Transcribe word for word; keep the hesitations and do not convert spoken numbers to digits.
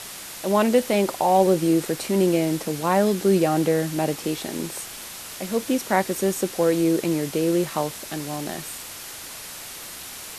I wanted to thank all of you for tuning in to Wild Blue Yonder Meditations. I hope these practices support you in your daily health and wellness.